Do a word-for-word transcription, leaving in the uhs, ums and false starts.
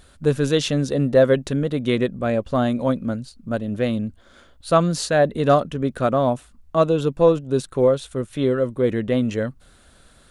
The physicians endeavored to mitigate it by applying ointments, but in vain. Some said it ought to be cut off. Others opposed this course for fear of greater danger.